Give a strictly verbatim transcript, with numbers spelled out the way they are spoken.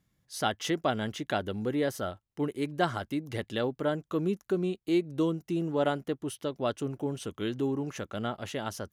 सातशें पानांची कादंबरी आसा, पूण एकदां हातींत घेतल्या उपरांत कमीत कमी एक दोन तीन वरांत तें पुस्तक वाचून कोण सकयल दवरूंक शकना अशें आसात.